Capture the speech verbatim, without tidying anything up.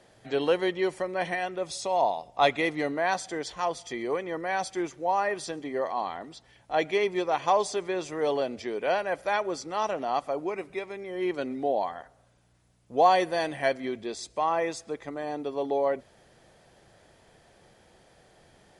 delivered you from the hand of Saul. I gave your master's house to you, and your master's wives into your arms. I gave you the house of Israel and Judah, and if that was not enough, I would have given you even more. Why then have you despised the command of the Lord